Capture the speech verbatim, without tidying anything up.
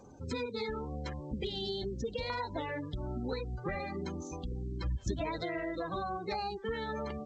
to do. Being together with friends, together the whole day through.